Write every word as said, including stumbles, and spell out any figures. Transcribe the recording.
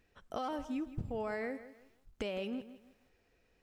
Oh, you poor thing.